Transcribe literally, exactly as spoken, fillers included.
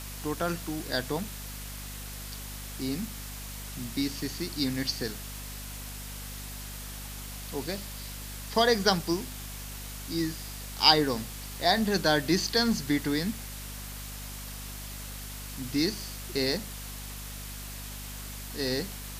total two atom in B C C unit cell. Okay, for example is iron, and the distance between this A, A